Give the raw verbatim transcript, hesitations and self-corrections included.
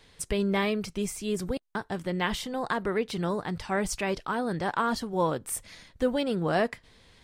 It's been named this year's winner of the National Aboriginal and Torres Strait Islander Art Awards. The winning work,